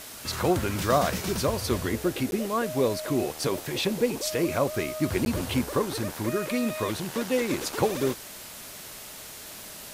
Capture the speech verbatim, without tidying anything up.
It's cold and dry. It's also great for keeping live wells cool, so fish and bait stay healthy. You can even keep frozen food or game frozen for days. Cold or